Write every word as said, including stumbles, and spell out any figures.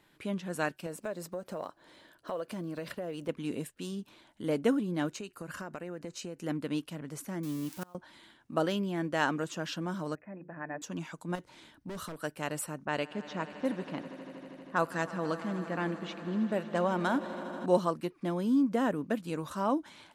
پێنج هەزار کەس بەرز بۆتەوە. هەوڵەکانی ڕێکخراوی دبلیو ئێف پی لە دەوری ناوچەی کۆرخا بەڕێوە دەچێت لەم دەمەی کاربەدەستانی نیپال بەڵێنیاندا ئەمڕۆ چوارشەممە هەوڵەکانی بەهاناچوونی حکوومەت بۆ خەڵقە کارە ساتبارەکە چاکتر بکەن. هاوکات هەوڵەکانی گەڕان و پشکنین بەردەوامە بۆ هەڵگرتنەوەی دار و بەردی ڕووخاو